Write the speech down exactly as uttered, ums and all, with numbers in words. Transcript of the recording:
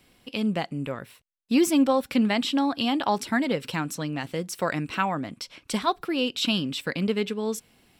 in Bettendorf, using both conventional and alternative counseling methods for empowerment to help create change for individuals